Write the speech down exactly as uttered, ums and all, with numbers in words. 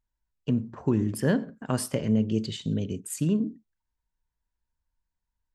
Impulse aus der energetischen Medizin